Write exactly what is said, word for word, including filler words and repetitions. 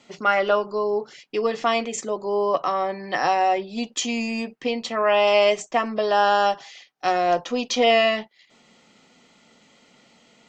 my logo. You will find this logo on uh, YouTube, Pinterest, Tumblr, uh, Twitter.